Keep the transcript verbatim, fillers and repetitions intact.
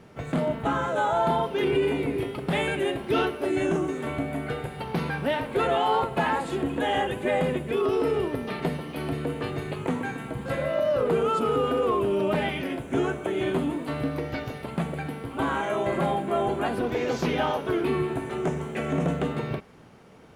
So follow me, ain't it good for you? That good old-fashioned medicated goo. Ooh, ain't it good for you? My old homegrown recipe will see all through.